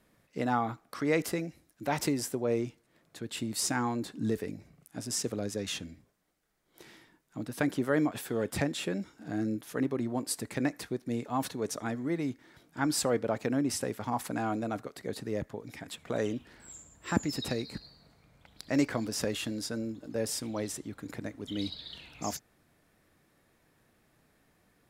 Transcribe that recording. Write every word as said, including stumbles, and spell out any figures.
in our creating. That is the way to achieve sound living as a civilization. I want to thank you very much for your attention, and for anybody who wants to connect with me afterwards, I really am sorry, but I can only stay for half an hour and then I've got to go to the airport and catch a plane. Happy to take any conversations, and there's some ways that you can connect with me after.